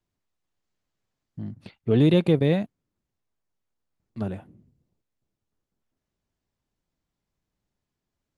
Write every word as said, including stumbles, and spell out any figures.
Mm. Yo le diría que B, dale.